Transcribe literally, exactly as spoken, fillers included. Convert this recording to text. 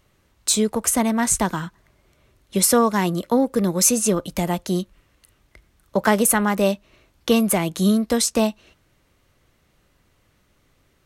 忠告されましたが、予想外に多くのご支持をいただき、おかげさまで現在議員として